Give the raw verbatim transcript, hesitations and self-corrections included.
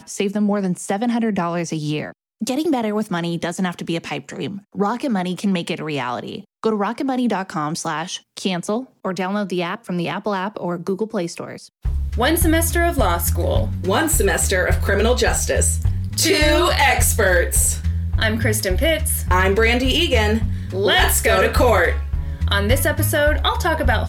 saved them more than seven hundred dollars a year. Getting better with money doesn't have to be a pipe dream. Rocket Money can make it a reality. Go to rocketmoney.com slash cancel or download the app from the Apple app or Google Play stores. One semester of law school. One semester of criminal justice. Two experts. I'm Kristen Pitts. I'm Brandy Egan. Let's go to court. On this episode, I'll talk about